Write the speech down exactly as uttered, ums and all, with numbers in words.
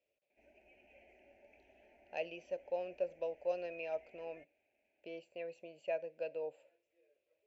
алиса комната с балконом и окном песня восьмидесятых годов